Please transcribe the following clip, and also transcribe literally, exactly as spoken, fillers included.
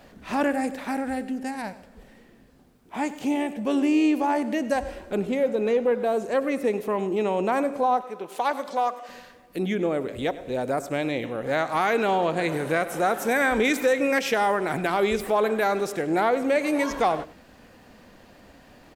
How did I, how did I do that? I can't believe I did that. And here the neighbor does everything from, you know, nine o'clock to five o'clock. And you know every, yep, yeah, that's my neighbor. Yeah, I know, hey, that's that's him. He's taking a shower now. Now he's falling down the stairs. Now he's making his coffee.